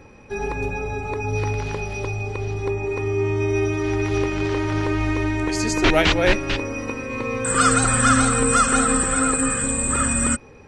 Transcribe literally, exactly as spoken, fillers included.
Is this the right way?